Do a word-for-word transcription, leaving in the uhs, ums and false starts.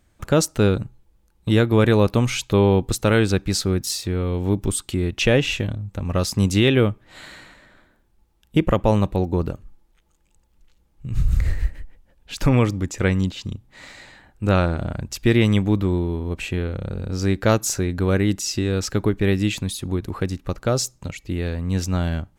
подкаста я говорил о том, что постараюсь записывать выпуски чаще, там раз в неделю, и пропал на полгода. Что может быть ироничней? Да, теперь я не буду вообще заикаться и говорить, с какой периодичностью будет выходить подкаст, потому что я не знаю,